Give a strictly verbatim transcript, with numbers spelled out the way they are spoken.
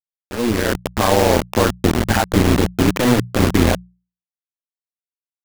earlier, how, of course, this is happening this weekend. It's going to be